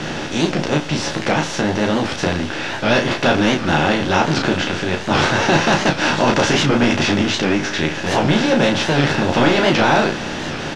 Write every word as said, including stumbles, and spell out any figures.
irgendetwas vergessen in dieser Aufzählung? Äh, ich glaube nicht, nein. Lebenskünstler vielleicht noch. Aber das ist immer mehr eine Einstellungsgeschichte. Familienmensch vielleicht noch. Familienmensch auch.